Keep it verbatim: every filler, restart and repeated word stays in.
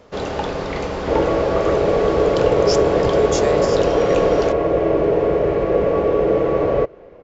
Переключайся.